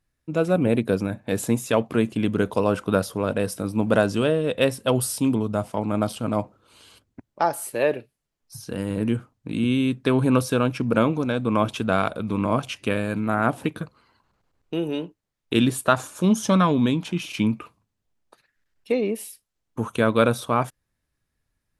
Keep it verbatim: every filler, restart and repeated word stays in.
Das Américas, né? É essencial para o equilíbrio ecológico das florestas. No Brasil é, é, é o símbolo da fauna nacional. Ah, sério? Sério. E tem o rinoceronte branco, né, do norte da, do norte, que é na África. Uhum. Ele está funcionalmente extinto, Que isso? porque agora só há